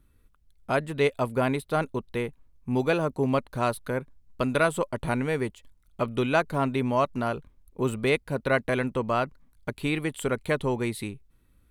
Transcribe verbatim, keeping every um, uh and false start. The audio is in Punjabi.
ਅੱਜ ਦੇ ਅਫ਼ਗ਼ਾਨਿਸਤਾਨ ਉੱਤੇ ਮੁਗ਼ਲ ਹਕੂਮਤ ਖ਼ਾਸਕਰ ਪੰਦਰਾਂ ਸੌ ਅਠੱਨਵੇਂ ਵਿੱਚ ਅਬਦੁੱਲਾ ਖਾਨ ਦੀ ਮੌਤ ਨਾਲ ਉਜ਼ਬੇਕ ਖ਼ਤਰਾ ਟਲਣ ਤੋਂ ਬਾਅਦ ਅਖੀਰ ਵਿੱਚ ਸੁਰੱਖਿਅਤ ਹੋ ਗਈ ਸੀ।